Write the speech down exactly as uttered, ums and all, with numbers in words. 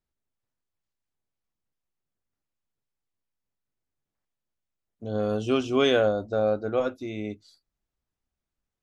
آه، جورج ويا ده دلوقتي